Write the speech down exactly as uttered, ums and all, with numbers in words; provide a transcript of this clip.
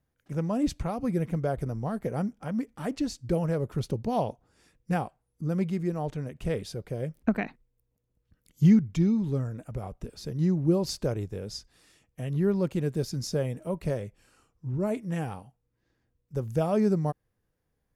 the money's probably going to come back in the market. I'm, I mean, I just don't have a crystal ball. Now, let me give you an alternate case, okay? Okay. You do learn about this and you will study this, and you're looking at this and saying, okay, right now, the value of the market